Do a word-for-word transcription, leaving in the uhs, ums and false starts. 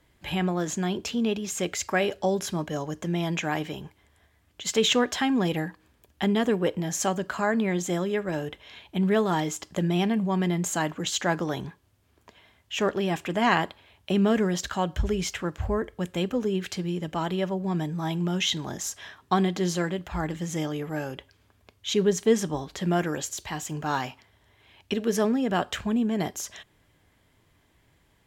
Pamela's nineteen eighty-six gray Oldsmobile with the man driving. Just a short time later, another witness saw the car near Azalea Road and realized the man and woman inside were struggling. Shortly after that, a motorist called police to report what they believed to be the body of a woman lying motionless on a deserted part of Azalea Road. She was visible to motorists passing by. It was only about twenty minutes